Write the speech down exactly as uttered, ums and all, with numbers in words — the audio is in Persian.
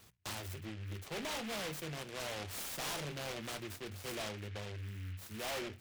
از روی تو ماه آسمان را سر نامد و شد هلال باری یا